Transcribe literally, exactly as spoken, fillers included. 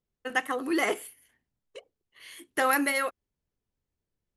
daquela mulher. Então é meio